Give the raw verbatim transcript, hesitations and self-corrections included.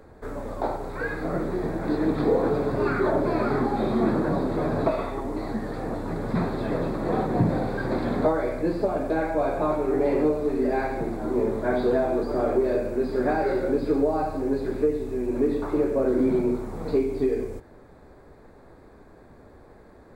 All right, this time back by popular demand, hopefully the act you know, actually happened this time. We have Mister Haddon, Mister Watson, and Mister Fitch doing the Mister Peanut Butter Eating Tape two.